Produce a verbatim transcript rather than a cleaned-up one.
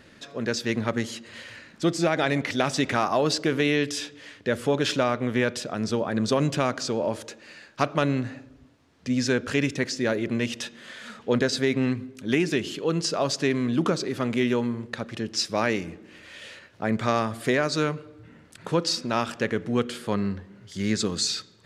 Und deswegen habe ich sozusagen einen Klassiker ausgewählt, der vorgeschlagen wird an so einem Sonntag. So oft hat man diese Predigtexte ja eben nicht. Und deswegen lese ich uns aus dem Lukasevangelium Kapitel zwei ein paar Verse kurz nach der Geburt von Jesus.